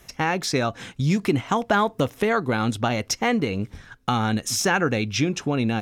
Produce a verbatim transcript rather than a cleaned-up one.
tag sale. You can help out the fairgrounds by attending on Saturday, June twenty-ninth.